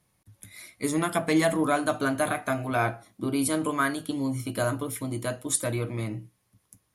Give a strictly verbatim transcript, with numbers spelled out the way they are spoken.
És una capella rural de planta rectangular, d'origen romànic i modificada en profunditat posteriorment.